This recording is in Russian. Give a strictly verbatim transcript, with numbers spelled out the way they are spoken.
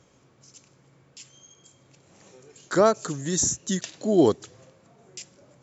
как ввести код